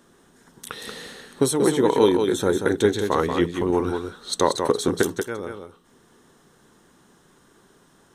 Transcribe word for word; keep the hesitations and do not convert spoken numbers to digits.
Well, so once you've got all your bits identified, you probably want to start to put some bits together.